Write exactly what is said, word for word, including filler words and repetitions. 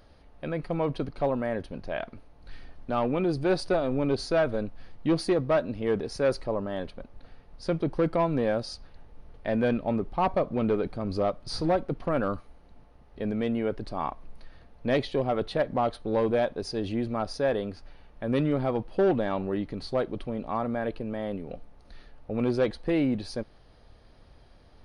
and then come over to the Color Management tab. Now in Windows Vista and Windows seven, you'll see a button here that says Color Management. Simply click on this, and then on the pop-up window that comes up, select the printer in the menu at the top. Next, you'll have a checkbox below that that says Use My Settings, and then you'll have a pull down where you can select between automatic and manual. On Windows X P, you just simply